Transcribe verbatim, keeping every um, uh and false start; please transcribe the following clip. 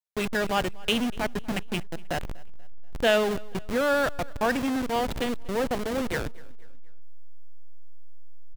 we hear a lot is eighty-five percent of cases settle. So if you're a party in the lawsuit or the lawyer,